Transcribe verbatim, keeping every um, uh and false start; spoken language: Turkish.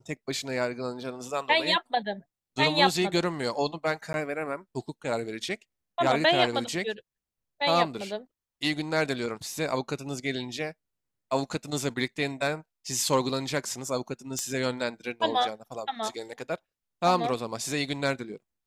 tek başına yargılanacağınızdan Ben dolayı yapmadım. Ben durumunuz iyi yapmadım. görünmüyor. Onu ben karar veremem. Hukuk karar verecek. Tamam Yargı ben karar yapmadım verecek. diyorum. Ben Tamamdır. yapmadım. İyi günler diliyorum size. Avukatınız gelince avukatınızla birlikte yeniden siz sorgulanacaksınız. Avukatınız size yönlendirir ne Tamam. olacağını falan siz Tamam. gelene kadar. Tamamdır o Tamam. zaman. Size iyi günler diliyorum.